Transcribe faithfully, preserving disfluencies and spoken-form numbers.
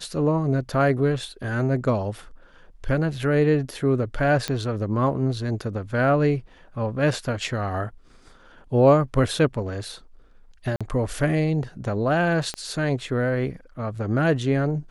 along the Tigris and the Gulf, penetrated through the passes of the mountains into the valley of Estachar, or Persepolis, and profaned the last sanctuary of the Magian